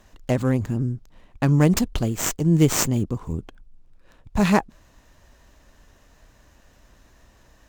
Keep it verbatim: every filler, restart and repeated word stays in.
Everingham and rent a place in this neighbourhood. Perhaps